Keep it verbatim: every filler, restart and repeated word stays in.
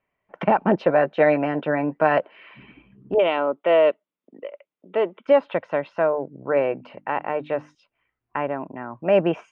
that much about gerrymandering, but you know, the the districts are so rigged. I, I just I don't know. Maybe